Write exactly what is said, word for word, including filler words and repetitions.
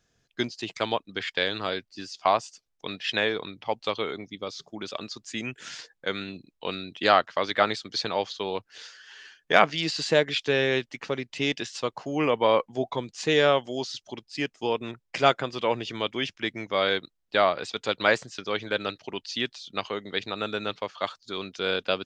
günstig Klamotten bestellen, halt dieses Fast und schnell und Hauptsache irgendwie was Cooles anzuziehen. Ähm, und ja, quasi gar nicht so ein bisschen auf so, ja, wie ist es hergestellt? Die Qualität ist zwar cool, aber wo kommt's her? Wo ist es produziert worden? Klar kannst du da auch nicht immer durchblicken, weil ja, es wird halt meistens in solchen Ländern produziert, nach irgendwelchen anderen Ländern verfrachtet und äh, da wird